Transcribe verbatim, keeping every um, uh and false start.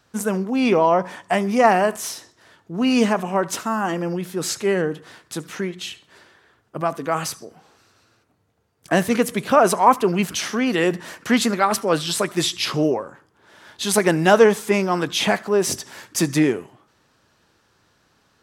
than we are, and yet we have a hard time and we feel scared to preach about the gospel. And I think it's because often we've treated preaching the gospel as just like this chore. It's just like another thing on the checklist to do.